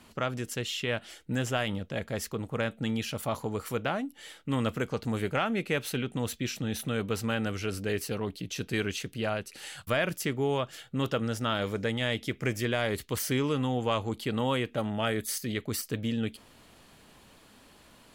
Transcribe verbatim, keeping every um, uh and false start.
Справді, це ще не зайнята якась конкурентна ніша фахових видань. Ну, наприклад, Movigram, який абсолютно успішно існує без мене вже, здається, роки чотири чи п'ять. Vertigo, ну, там, не знаю, видання, які приділяють посилену увагу кіно і там мають якусь стабільну